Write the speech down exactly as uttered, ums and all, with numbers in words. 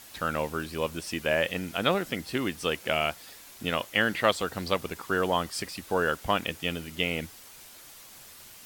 turnovers. You love to see that. And another thing, too, is like, uh, you know, Aaron Tressler comes up with a career-long sixty-four yard punt at the end of the game.